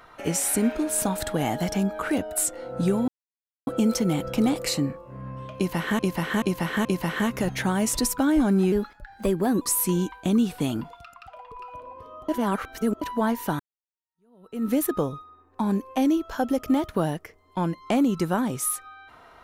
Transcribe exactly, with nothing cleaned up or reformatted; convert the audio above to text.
is simple software that encrypts your internet connection. If a, ha if, a ha if, a ha if a hacker tries to spy on you, they won't see anything. Without Wi-Fi, you're invisible on any public network, on any device.